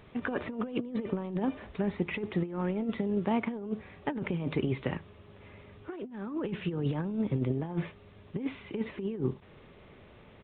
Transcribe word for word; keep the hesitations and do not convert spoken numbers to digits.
We've got some great music lined up, plus a trip to the Orient and back home, and look ahead to Easter. Right now, if you're young and in love, this is for you.